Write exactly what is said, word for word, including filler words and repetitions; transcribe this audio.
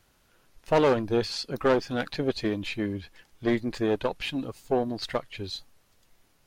Following this, a growth in activity ensued, leading to the adoption of formal structures.